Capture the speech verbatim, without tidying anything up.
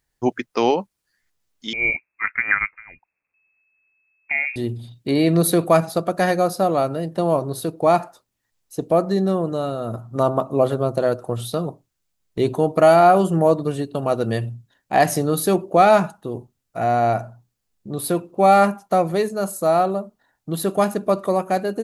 disruptor e Entendi. E no seu quarto é só para carregar o celular, né? Então, ó, no seu quarto, você pode ir no, na, na ma- loja de material de construção e comprar os módulos de tomada mesmo. Aí, assim, no seu quarto, ah, no seu quarto, talvez na sala, no seu quarto você pode colocar